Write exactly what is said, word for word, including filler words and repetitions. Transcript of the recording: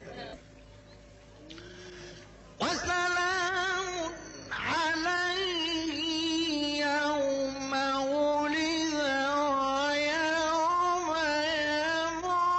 وسلام عليه يوم ولد